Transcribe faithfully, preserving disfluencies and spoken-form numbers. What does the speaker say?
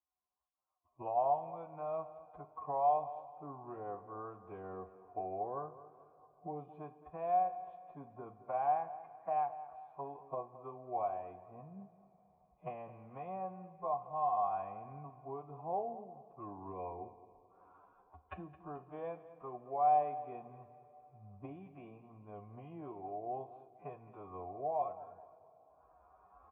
Long enough to cross the river, therefore, was attached to the back axle of the wagon, and men behind would hold the rope to prevent the wagon beating the mules into the water.